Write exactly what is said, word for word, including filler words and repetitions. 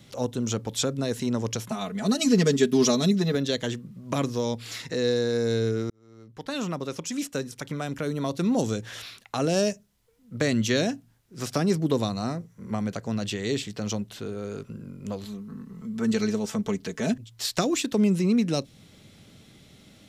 o tym, że potrzebna jest jej nowoczesna armia. Ona nigdy nie będzie duża, ona nigdy nie będzie jakaś bardzo yy, potężna, bo to jest oczywiste, w takim małym kraju nie ma o tym mowy, ale będzie, zostanie zbudowana, mamy taką nadzieję, jeśli ten rząd yy, no, będzie realizował swoją politykę. Stało się to między innymi dla